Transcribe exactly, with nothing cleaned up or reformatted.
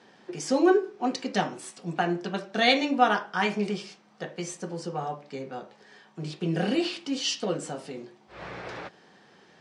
gesungen und getanzt. Und beim Training war er eigentlich der Beste, was es überhaupt gegeben hat. Und ich bin richtig stolz auf ihn.